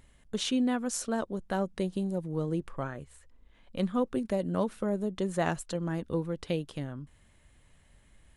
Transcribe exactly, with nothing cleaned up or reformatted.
But she never slept without thinking of Willie Price and hoping that no further disaster might overtake him.